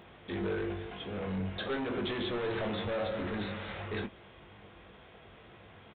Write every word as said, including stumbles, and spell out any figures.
be moved. Um, to bring the producer always comes first because it's